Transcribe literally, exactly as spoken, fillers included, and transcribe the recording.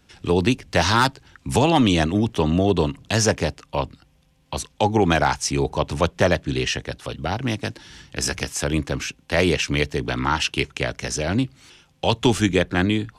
lódik, tehát valamilyen úton, módon ezeket a, az agglomerációkat, vagy településeket, vagy bármilyeket, ezeket szerintem teljes mértékben másképp kell kezelni, attól függetlenül,